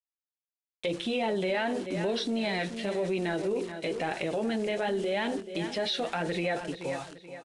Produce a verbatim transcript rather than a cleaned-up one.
Ekialdean Bosnia-Hertzegovina du eta hego-mendebaldean itsaso Adriatikoa.